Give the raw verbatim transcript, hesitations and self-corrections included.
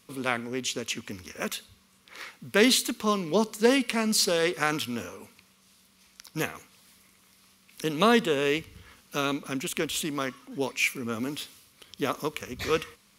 of language that you can get, based upon what they can say and know. Now, in my day, um, I'm just going to see my watch for a moment. Yeah, okay, good.